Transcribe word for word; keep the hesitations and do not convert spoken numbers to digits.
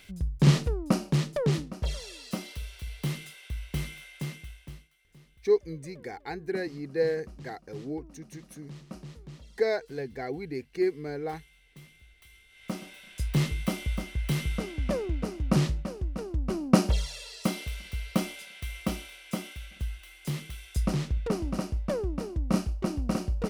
Tso ŋdi ga andre yi ɖe ga ewo tututu. Ke le ga wuiɖeke me la,